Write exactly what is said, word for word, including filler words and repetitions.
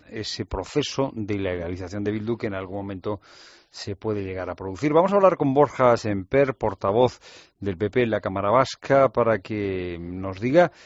ese proceso de ilegalización de Bildu que en algún momento se puede llegar a producir. Vamos a hablar con Borja Semper, portavoz del P P en la Cámara Vasca, para que nos diga